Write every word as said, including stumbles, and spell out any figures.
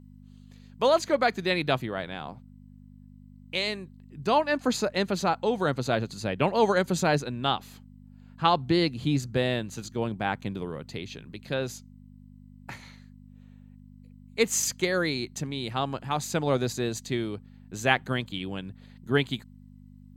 But let's go back to Danny Duffy right now. And don't emphasize, emphasize, overemphasize, I should say. Don't overemphasize enough how big he's been since going back into the rotation, because it's scary to me how how similar this is to Zach Greinke when Greinke